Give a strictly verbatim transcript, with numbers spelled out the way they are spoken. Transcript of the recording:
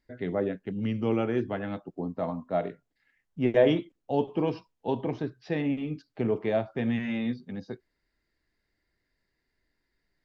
que vayan, que mil dólares vayan a tu cuenta bancaria. Y hay otros, otros exchanges que lo que hacen es, en ese